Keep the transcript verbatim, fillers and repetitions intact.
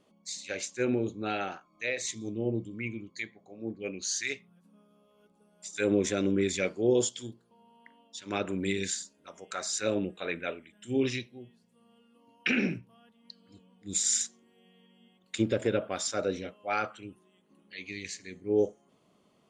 Já estamos na décimo nono domingo do tempo comum do ano C. Estamos já no mês de agosto, chamado mês da vocação no calendário litúrgico. Nos quinta-feira passada, dia quatro, a igreja celebrou